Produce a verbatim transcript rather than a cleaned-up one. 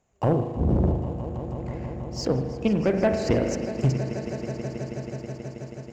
Oh, so in Red Dot Sales,